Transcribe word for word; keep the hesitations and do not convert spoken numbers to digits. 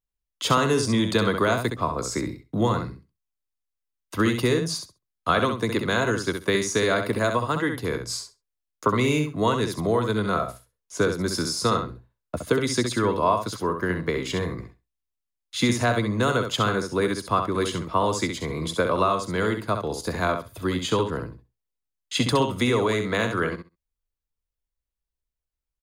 China's new demographic policy, one. Three kids? I don't think it matters if they say I could have a hundred kids. For me, one is more than enough, says Missus Sun, a thirty-six-year-old office worker in Beijing. She is having none of China's latest population policy change that allows married couples to have three children. She told V O A Mandarin,